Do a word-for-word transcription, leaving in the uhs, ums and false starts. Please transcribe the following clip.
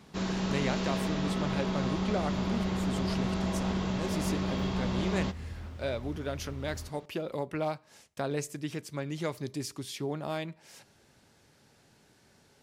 Naja, dafür muss man halt mal Rücklagen bilden für so schlechte Zeiten. Ne? Sie sind ein Unternehmen, äh, wo du dann schon merkst, hoppla, hoppla, da lässt du dich jetzt mal nicht auf eine Diskussion ein.